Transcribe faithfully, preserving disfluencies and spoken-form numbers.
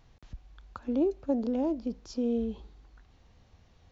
клипы для детей